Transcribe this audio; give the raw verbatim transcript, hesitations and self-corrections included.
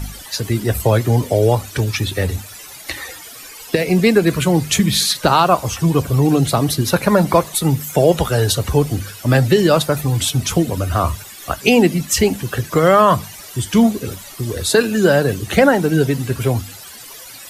Så det, jeg får ikke nogen overdosis af det. Da en vinterdepression typisk starter og slutter på nogenlunde samtidig, så kan man godt sådan forberede sig på den, og man ved også, hvad for nogle symptomer man har. Og en af de ting, du kan gøre, hvis du, eller du er selv lider af det, eller du kender en, der lider af vinterdepression,